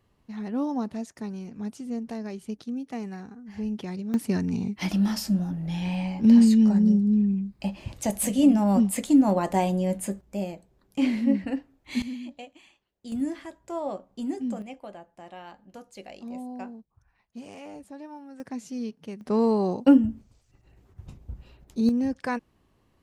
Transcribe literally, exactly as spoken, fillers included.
いや、ローマ確かに街全体が遺跡みたいな雰囲気ありますよね。ありますもんね。うん確かに。うんえ、じゃあ次の、うんうん。次の話題に移って、うんうんうん。え、犬派と、犬とうん。猫だったらどっちがいいですか？おー。えー、それも難しいけど、うん。犬か